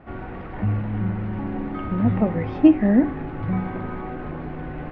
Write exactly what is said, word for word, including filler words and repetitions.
Come up over here.